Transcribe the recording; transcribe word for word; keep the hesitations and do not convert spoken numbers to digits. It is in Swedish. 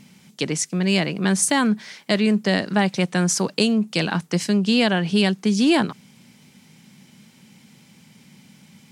diskriminering. Men sen är det ju inte verkligheten så enkel att det fungerar helt igenom.